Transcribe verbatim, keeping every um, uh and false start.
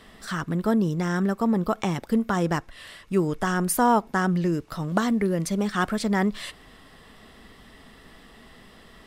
ค่ะมันก็หนีน้ำแล้วก็มันก็แอบขึ้นไปแบบอยู่ตามซอกตามหลืบของบ้านเรือนใช่ไหมคะเพราะฉะนั้น